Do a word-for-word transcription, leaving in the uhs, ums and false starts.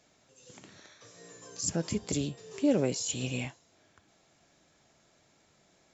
сваты три первая серия